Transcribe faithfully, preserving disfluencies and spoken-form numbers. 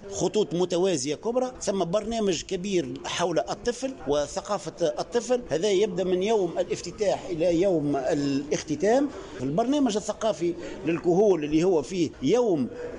خطوط متوازية كبرى، ثم برنامج كبير حول الطفل وثقافة الطفل. هذا يبدأ من يوم الافتتاح إلى يوم الاختتام. البرنامج الثقافي للكهول اللي هو فيه يوم